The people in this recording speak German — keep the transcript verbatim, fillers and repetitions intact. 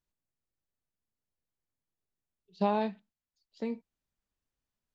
Total. Klingt